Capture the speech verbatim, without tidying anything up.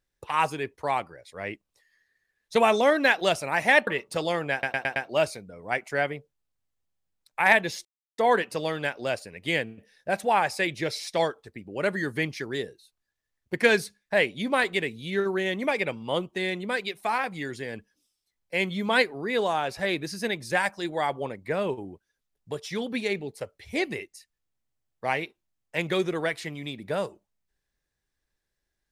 positive progress, right? So I learned that lesson. I had it to learn that, that, that lesson, though, right, Travi? I had to start it to learn that lesson. Again, that's why I say just start to people, whatever your venture is. Because, hey, you might get a year in, you might get a month in, you might get five years in, and you might realize, hey, this isn't exactly where I want to go, but you'll be able to pivot, right, and go the direction you need to go.